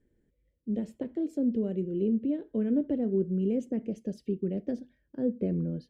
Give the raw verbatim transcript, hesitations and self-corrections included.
Destaca el santuari d'Olímpia, on han aparegut milers d'aquestes figuretes al Temnos.